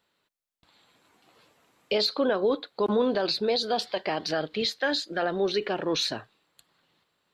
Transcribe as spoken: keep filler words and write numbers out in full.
És conegut com un dels més destacats artistes de la música russa.